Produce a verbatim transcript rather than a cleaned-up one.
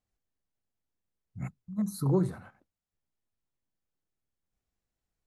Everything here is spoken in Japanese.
ね、すごいじゃない。